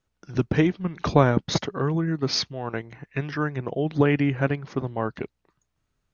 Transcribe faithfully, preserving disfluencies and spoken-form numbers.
The pavement collapsed earlier this morning, injuring an old lady heading for the market.